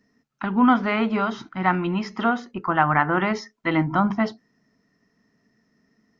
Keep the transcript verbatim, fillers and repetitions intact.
Algunos de ellos eran ministros y colaboradores del entonces